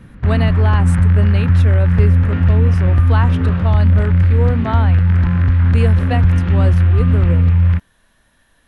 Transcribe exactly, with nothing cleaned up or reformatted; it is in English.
When at last the nature of his proposal flashed upon her pure mind, the effect was withering.